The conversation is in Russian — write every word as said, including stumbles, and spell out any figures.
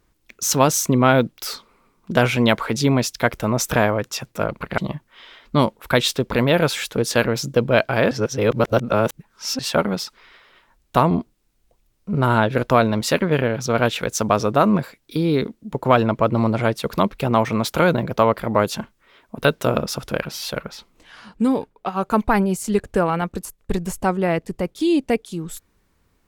с вас снимают даже необходимость как-то настраивать это программирование. Ну, в качестве примера существует сервис ди би эй эс, сервис. Там на виртуальном сервере разворачивается база данных, и буквально по одному нажатию кнопки она уже настроена и готова к работе. Вот это Software as a Service. Ну, а компания Selectel, она предоставляет и такие, и такие услуги.